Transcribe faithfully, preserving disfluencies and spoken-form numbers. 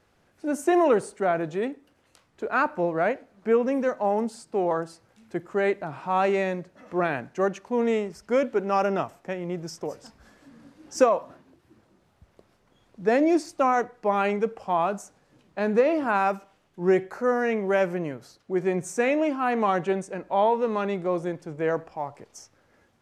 It's a similar strategy to Apple, right? Building their own stores to create a high-end brand. George Clooney is good, but not enough. Okay, you need the stores. So then you start buying the pods, and they have recurring revenues with insanely high margins, and all the money goes into their pockets.